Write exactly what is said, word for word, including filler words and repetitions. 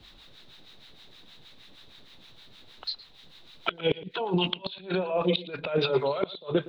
É, então, não posso revelar muitos detalhes agora, só depois